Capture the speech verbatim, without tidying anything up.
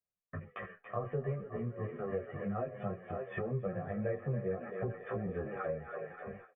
Außerdem nimmt es an der Signaltransduktion bei der Einleitung der Fructose teil.